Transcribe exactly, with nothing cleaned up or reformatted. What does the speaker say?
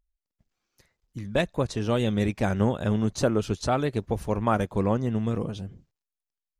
Il becco a cesoia americano è un uccello sociale che può formare colonie numerose.